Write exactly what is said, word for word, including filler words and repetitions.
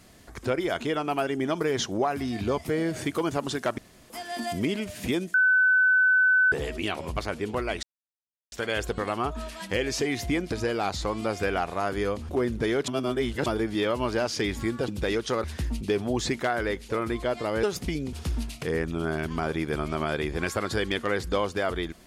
Victoria, aquí en Anda Madrid, mi nombre es Wally López y comenzamos el capítulo mil cien. De mía, cómo pasa el tiempo en la historia de este programa. El seiscientos de las ondas de la radio. cincuenta y ocho en Madrid. Llevamos ya seiscientas treinta y ocho horas de música electrónica a través de los cinco en Madrid, en Onda Madrid. En esta noche de miércoles dos de abril.